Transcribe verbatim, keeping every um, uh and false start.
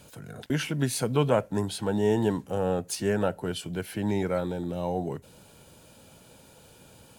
Išli bi sa dodatnim smanjenjem uh, cijena koje su definirane na ovoj